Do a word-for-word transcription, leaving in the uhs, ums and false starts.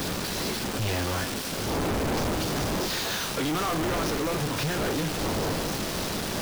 Yeah, right. Oh, you might not realise that a lot of people care about you.